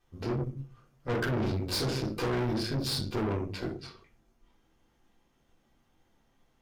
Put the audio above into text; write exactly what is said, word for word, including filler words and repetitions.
Akken d nettat d taɣilit i d-sdawant tiṭ.